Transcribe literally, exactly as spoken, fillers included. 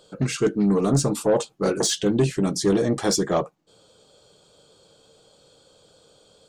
schritten nur langsam fort, weil es ständig finanzielle Engpässe gab.